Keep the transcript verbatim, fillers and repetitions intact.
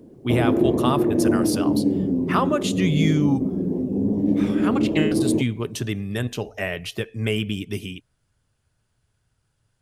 We have full confidence in ourselves. How much do you, how much emphasis do you put into the mental edge that may be the Heat?